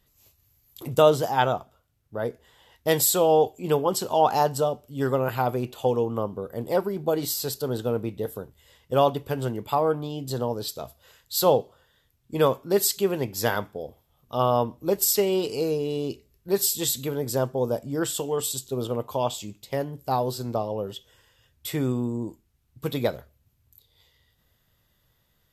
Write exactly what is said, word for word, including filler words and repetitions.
it does add up, right? And so, you know, once it all adds up, you're going to have a total number. And everybody's system is going to be different. It all depends on your power needs and all this stuff. So, you know, let's give an example. Um, let's say a, let's just give an example that your solar system is going to cost you ten thousand dollars to put together.